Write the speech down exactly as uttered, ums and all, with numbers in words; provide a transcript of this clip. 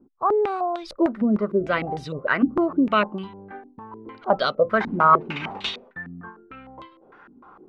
Oh no, Scoop wollte für seinen Besuch einen Kuchen backen, hat aber verschlafen.